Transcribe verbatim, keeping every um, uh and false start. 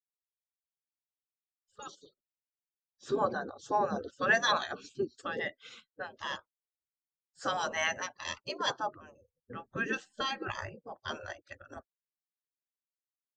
そうそう。そうなの、そうなの、それなのよ。それ、なんか、そうね、なんか、今多分、ろくじゅっさいぐらいわかんないけどな。